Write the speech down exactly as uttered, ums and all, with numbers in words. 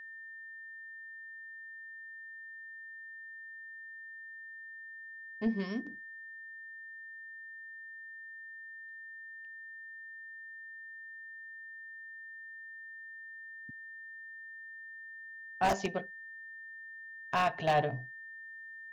Ujú. Ah, sí, por- ah, claro.